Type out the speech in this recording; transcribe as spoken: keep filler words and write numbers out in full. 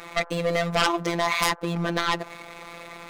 aren't even involved in a happy monogamy.